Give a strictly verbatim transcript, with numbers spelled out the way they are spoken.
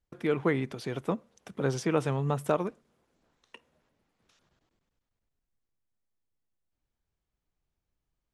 Divertido el jueguito, ¿cierto? ¿Te parece si lo hacemos más tarde?